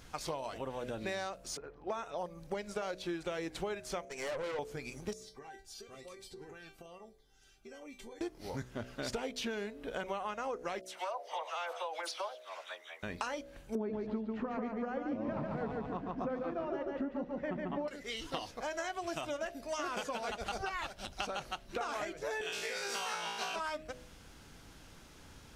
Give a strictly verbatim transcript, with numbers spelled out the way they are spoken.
Side. What have I done now? now? On Wednesday or Tuesday, you tweeted something out. We were all thinking, this is great. Seven weeks to the grand final. You know what he tweeted? What? Stay tuned, and well, I know it rates well on A F L website. Hey. Eight weeks till trade radio. So get on that triple footy and have a listen to that glass like that. So, no, he turned